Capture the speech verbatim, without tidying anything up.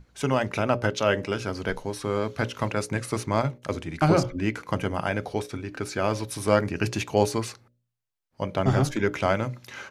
Ist ja nur ein kleiner Patch eigentlich. Also der große Patch kommt erst nächstes Mal. Also die, die Ah größte ja. League, kommt ja mal eine große League des Jahres sozusagen, die richtig groß ist. Und dann ganz Aha. viele kleine.